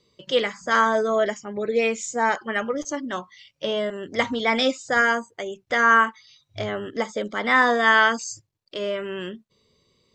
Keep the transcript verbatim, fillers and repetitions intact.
que el asado, las hamburguesas, bueno, hamburguesas no, em, las milanesas, ahí está, em, las empanadas, em,